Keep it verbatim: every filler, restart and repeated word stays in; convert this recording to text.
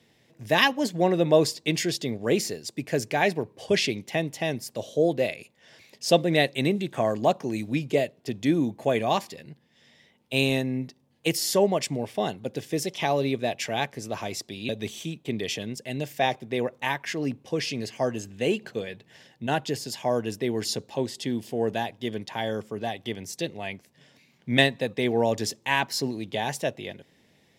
That was one of the most interesting races because guys were pushing ten tenths the whole day, something that in IndyCar, luckily, we get to do quite often. And it's so much more fun. But the physicality of that track, because of the high speed, the heat conditions, and the fact that they were actually pushing as hard as they could, not just as hard as they were supposed to for that given tire, for that given stint length, meant that they were all just absolutely gassed at the end of it.